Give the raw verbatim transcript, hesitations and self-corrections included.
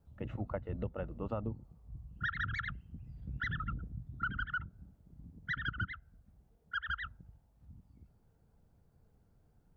keď fúkate dopredu, dozadu.